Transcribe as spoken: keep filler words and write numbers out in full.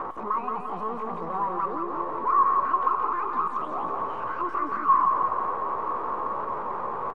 Some other decisions with your money? Well, I've got the podcast for you. I'm Sean Pyle.